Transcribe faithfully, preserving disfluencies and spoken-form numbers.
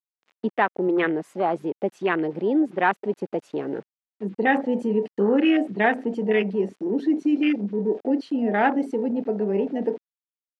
Итак, у меня на связи Татьяна Грин. Здравствуйте, Татьяна. Здравствуйте, Виктория. Здравствуйте, дорогие слушатели. Буду очень рада сегодня поговорить на такую